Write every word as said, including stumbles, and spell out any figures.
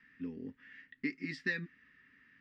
law. Is there